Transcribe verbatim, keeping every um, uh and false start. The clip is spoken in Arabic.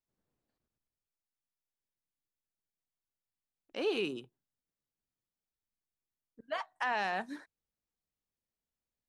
ايه؟ لا.